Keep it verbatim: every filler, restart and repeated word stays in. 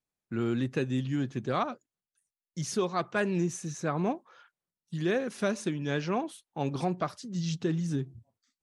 le, l'état des lieux, et cetera, il ne saura pas nécessairement qu'il est face à une agence en grande partie digitalisée.